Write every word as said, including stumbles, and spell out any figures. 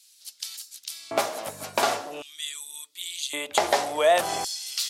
O meu objetivo é